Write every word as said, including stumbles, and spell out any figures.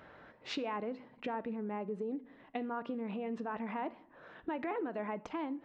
she added, dropping her magazine and locking her hands about her head. My grandmother had ten.